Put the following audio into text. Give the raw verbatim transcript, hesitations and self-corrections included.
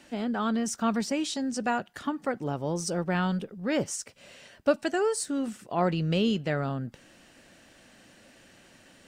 and honest conversations about comfort levels around risk. But for those who've already made their own